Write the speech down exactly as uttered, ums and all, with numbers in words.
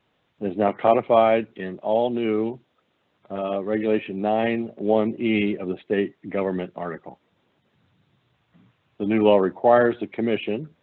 is now codified in all new uh, Regulation nine one E of the state government article. The new law requires the commission